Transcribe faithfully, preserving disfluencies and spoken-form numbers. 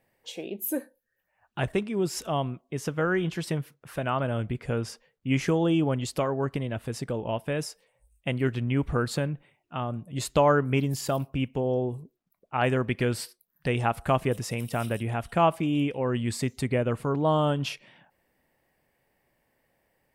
treats. I think it was um it's a very interesting f- phenomenon because usually when you start working in a physical office and you're the new person, um you start meeting some people either because they have coffee at the same time that you have coffee, or you sit together for lunch.